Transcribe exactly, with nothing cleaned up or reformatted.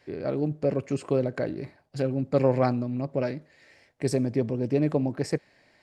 eh, algún perro chusco de la calle, o sea, algún perro random, ¿no? Por ahí, que se metió, porque tiene como que ese